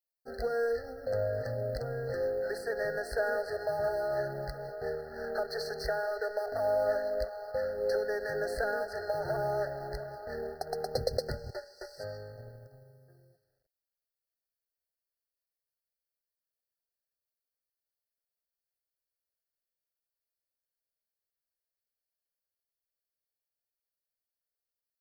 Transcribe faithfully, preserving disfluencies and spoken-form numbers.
Listening to sounds in my heart. I'm just a child of my art. Tuning in the sounds in my heart.